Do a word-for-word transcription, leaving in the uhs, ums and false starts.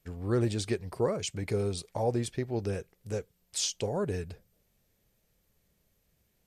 really just getting crushed because all these people that, that started